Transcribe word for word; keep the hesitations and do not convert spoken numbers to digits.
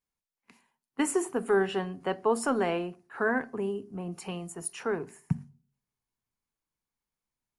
This is the version that Beausoleil currently maintains as truth.